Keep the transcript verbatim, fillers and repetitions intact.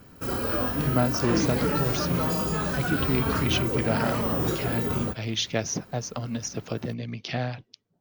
منصور زد و پرسید: اگه توی کویژگی راه حمام کردیم و هیچکس از آن استفاده نمی‌کرد؟